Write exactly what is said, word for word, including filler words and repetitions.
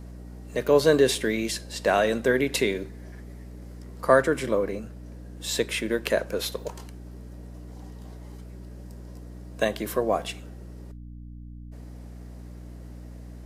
Nichols Industries Stallion thirty-two, cartridge loading, six shooter cat pistol. Thank you for watching.